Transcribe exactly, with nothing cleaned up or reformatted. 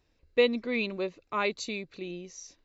Bin green with I two, please.